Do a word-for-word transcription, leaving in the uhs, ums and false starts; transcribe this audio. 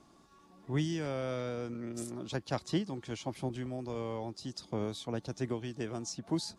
Oui, euh, Jacques Cartier, donc champion du monde en titre sur la catégorie des vingt-six pouces.